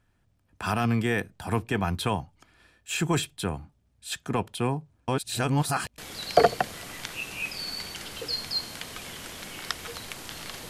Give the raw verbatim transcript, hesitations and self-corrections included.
바라는 게 더럽게 많죠. 쉬고 싶죠. 시끄럽죠. 어, 시장노사.